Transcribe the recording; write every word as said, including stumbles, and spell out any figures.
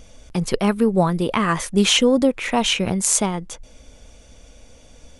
And to everyone they asked, they showed their treasure and said,